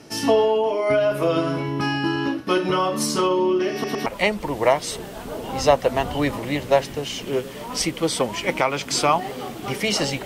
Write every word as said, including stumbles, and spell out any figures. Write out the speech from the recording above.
Em progresso, exatamente o evoluir destas uh, situações, aquelas que são difíceis e